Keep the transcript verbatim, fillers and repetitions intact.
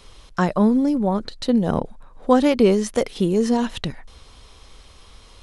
I only want to know what it is that he is after.